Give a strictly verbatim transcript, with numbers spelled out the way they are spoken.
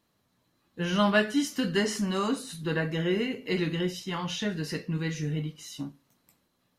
Jean-Baptiste Desnos de La Grée est le greffier en chef de cette nouvelle juridiction.